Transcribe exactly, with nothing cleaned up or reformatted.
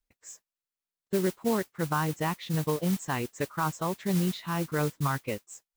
The report provides actionable insights across ultra-niche high-growth markets.